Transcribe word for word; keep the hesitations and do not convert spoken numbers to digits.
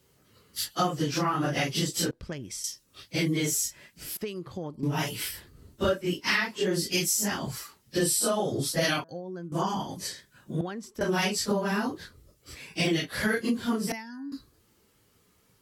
of the drama that just took place in this thing called life. But the actors itself, the souls that are all involved, once the lights go out and the curtain comes down,